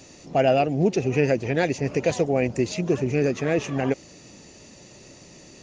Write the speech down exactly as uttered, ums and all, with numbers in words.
para dar muchas soluciones adicionales, en este caso cuarenta y cinco soluciones adicionales, una